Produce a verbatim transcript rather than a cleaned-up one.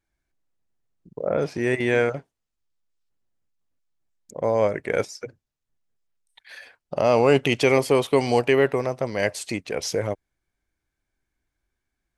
बस यही है। और कैसे। हाँ, वही टीचरों से उसको मोटिवेट होना था, मैथ्स टीचर से हम।